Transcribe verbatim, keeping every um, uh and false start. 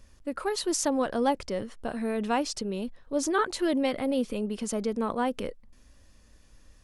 The course was somewhat elective, but her advice to me was not to admit anything because I did not like it.